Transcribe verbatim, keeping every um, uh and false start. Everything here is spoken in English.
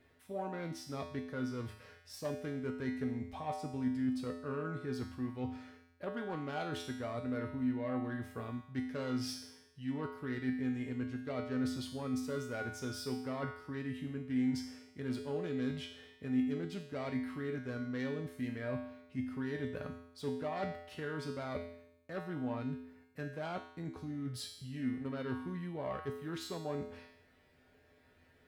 performance, not because of something that they can possibly do to earn his approval. Everyone matters to God, no matter who you are, where you're from, because you are created in the image of God. Genesis one says that. It says, so God created human beings in his own image. In the image of God, he created them, male and female. He created them. So God cares about everyone, and that includes you, no matter who you are. If you're someone